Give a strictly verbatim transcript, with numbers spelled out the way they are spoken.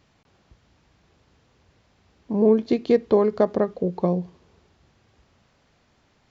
мультики только про кукол